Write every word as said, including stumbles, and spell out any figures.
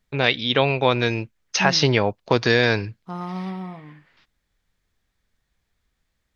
나 이런 거는 음. 자신이 없거든. 아,